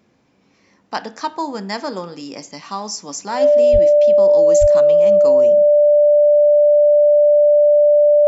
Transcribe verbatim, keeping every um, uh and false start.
But the couple were never lonely, as their house was lively with people always coming and going.